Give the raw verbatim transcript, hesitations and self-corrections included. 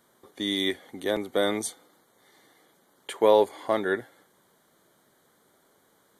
The Gens-Benz twelve hundred.